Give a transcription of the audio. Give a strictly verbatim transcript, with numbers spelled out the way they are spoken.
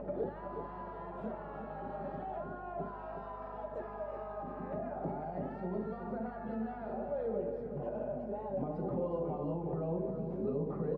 So what's about to happen now? I'm about to call up my little bro, Lil Chris.